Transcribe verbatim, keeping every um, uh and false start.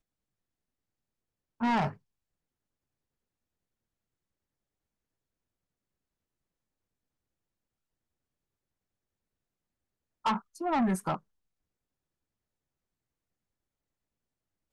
はい。あ、そうなんですか。